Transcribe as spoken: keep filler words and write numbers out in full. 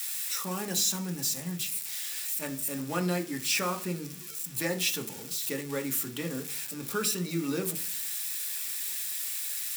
trying to summon this energy. And, and one night you're chopping vegetables, getting ready for dinner, and the person you live with